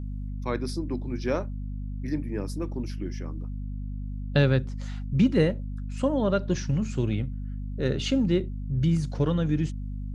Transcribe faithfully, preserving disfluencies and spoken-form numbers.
faydasının dokunacağı bilim dünyasında konuşuluyor şu anda. Evet. Bir de son olarak da şunu sorayım. Ee, şimdi biz koronavirüs